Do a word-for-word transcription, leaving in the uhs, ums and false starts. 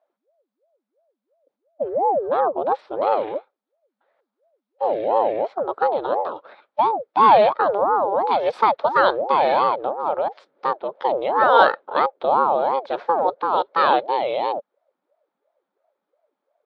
なるほどっすね。ええ、そんな感じなんだ。え、で、あの、じゃあ実際登山で登るっつった時には、あと、自分を通ったで、